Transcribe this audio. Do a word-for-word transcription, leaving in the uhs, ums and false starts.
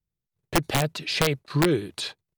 pipette-shaped root